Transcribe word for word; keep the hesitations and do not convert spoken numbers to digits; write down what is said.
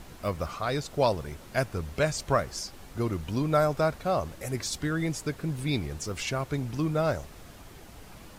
of the highest quality at the best price. Go to Blue Nile dot com and experience the convenience of shopping Blue Nile.